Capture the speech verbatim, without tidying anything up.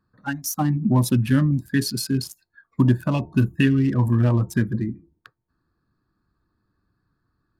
Einstein was a German physicist who developed the theory of relativity.